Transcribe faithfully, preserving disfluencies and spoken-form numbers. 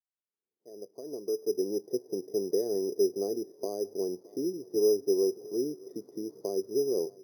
And the part number for the new piston pin bearing is nine five one two zero zero three two two five zero.